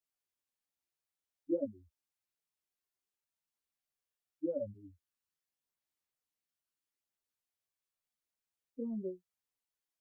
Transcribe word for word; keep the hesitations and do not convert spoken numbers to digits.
journey, journey, journey,